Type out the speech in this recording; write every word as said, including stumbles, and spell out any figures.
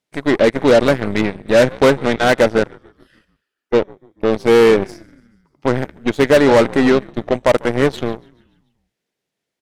que cu- hay que cuidar las envidias. Ya después no hay nada que hacer. Pero- Entonces, pues yo sé que al igual que yo, tú compartes eso.